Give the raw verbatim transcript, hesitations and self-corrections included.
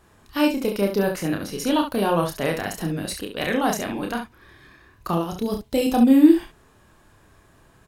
Äiti tekee työkseen tämmöisiä silakkajalosteita ja sitten myöskin erilaisia muita kalatuotteita myy.